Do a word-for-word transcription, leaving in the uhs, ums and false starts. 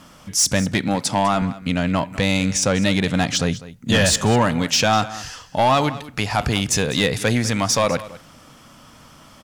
spend a bit more time, you know, not being so negative and actually you yeah. know, scoring, which uh, I would be happy to, yeah, if he was in my side, I'd